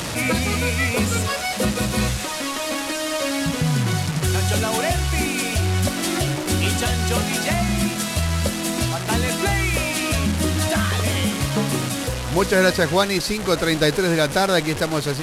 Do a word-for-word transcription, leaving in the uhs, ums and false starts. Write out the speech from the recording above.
Nacho Laurenti y Chancho D J. Mándale play. Dale. Muchas gracias, Juani. cinco treinta y tres de la tarde. Aquí estamos así.